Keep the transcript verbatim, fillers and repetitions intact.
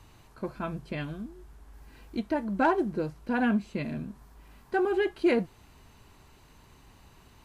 kocham Cię i tak bardzo staram się, to może kiedyś